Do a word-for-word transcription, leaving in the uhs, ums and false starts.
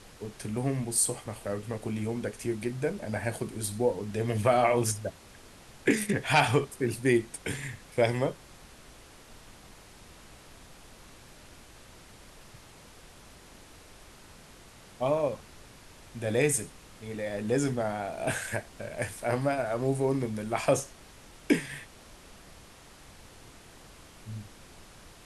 قلت لهم بصوا احنا خرجنا كل يوم ده كتير جدا، انا هاخد اسبوع قدامه بقى عزله. هقعد في البيت. فاهمه؟ اه ده لازم، يعني لازم أ- فاهمه اموف اون من اللي حصل.